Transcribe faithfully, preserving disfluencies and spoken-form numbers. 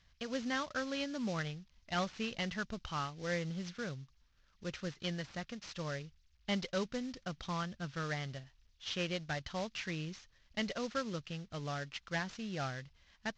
It was now early in the morning. Elsie and her papa were in his room, which was in the second story, and opened upon a veranda, shaded by tall trees, and overlooking a large grassy yard, at